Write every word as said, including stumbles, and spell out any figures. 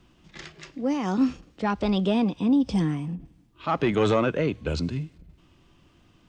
Well, drop in again anytime. Hoppy goes on at eight, doesn't he?